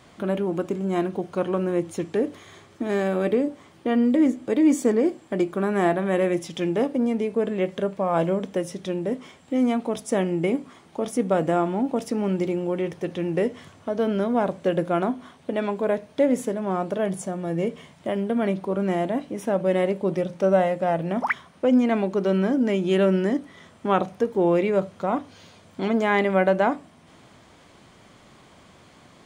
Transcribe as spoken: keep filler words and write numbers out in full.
വെക്കണ രൂപത്തിൽ ഞാൻ കുക്കറിലൊന്ന് വെച്ചിട്ട് ഒരു രണ്ട് ഒരു വിസൽ അടിക്കണ നേരം വരെ വെച്ചിട്ടുണ്ട്. പിന്നെ ഇതിലേക്ക് ഒരു ലിറ്റർ പാലും എടുത്ത് വെച്ചിട്ടുണ്ട്. പിന്നെ ഞാൻ കുറച്ച് അണ്ടിയും കുറച്ച് ബദാമും കുറച്ച് മുന്തിരിയും കൂടി എടുത്തിട്ടുണ്ട്. അതൊന്ന് വറുത്തെടുക്കണം. പിന്നെ നമുക്ക് ഒരൊറ്റ വിസൽ മാത്രം അടിച്ചാൽ മതി. രണ്ട് മണിക്കൂർ നേരം ഈ സാബുനരി കുതിർത്തതായ കാരണം. അപ്പം ഇനി നമുക്കിതൊന്ന് നെയ്യിലൊന്ന് വറുത്ത് കോരി വെക്കാം. അപ്പം ഞാനിവിടെ ദാ